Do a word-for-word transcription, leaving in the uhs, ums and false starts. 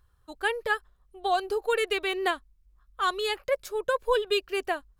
দোকানটা বন্ধ করে দেবেন না। আমি একটা ছোট ফুল বিক্রেতা।